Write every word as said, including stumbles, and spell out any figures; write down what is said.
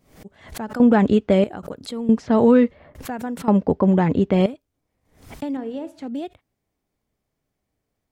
và Công đoàn Y tế ở quận Trung, Seoul và văn phòng của Công đoàn Y tế. en i ét cho biết